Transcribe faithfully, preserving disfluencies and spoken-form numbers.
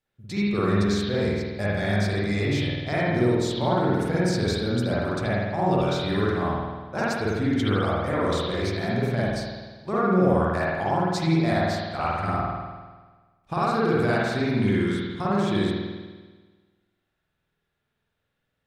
Deeper into space, advance aviation, and build smarter defense systems that protect all of us here at home. That's the future of aerospace and defense. Learn more at R T X dot com. Positive vaccine news punishes